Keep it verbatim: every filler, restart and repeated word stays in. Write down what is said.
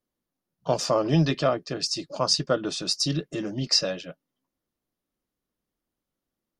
Enfin, l'une des caractéristiques principales de ce style est le mixage.